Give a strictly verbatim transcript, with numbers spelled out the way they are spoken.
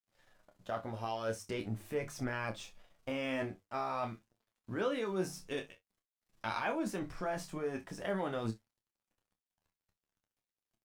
Giacomo Hollis, Dayton Fix match. And um, really it was, it, I was impressed with, because everyone knows